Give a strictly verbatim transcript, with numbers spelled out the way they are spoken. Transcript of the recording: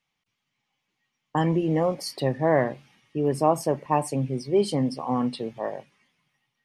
Unbeknownst to her, he was also passing his visions on to her.